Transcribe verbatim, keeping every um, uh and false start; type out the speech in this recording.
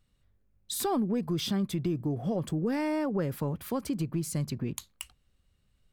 Sun wey go shine today go hot well well for forty degrees centigrade.